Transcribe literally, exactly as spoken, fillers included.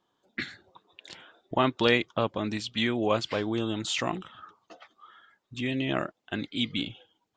One play upon this view was by William Strong, Junior and E. B.